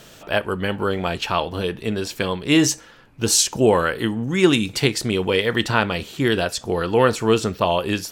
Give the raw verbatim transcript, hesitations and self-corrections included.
at remembering my childhood in this film is the score. It really takes me away every time I hear that score. Lawrence Rosenthal is